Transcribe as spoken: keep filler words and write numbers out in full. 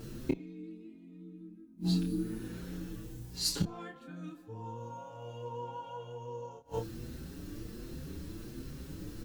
start to fall.